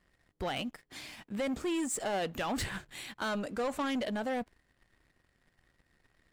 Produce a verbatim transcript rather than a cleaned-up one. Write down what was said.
blank, then please uh, don't. Um, go find another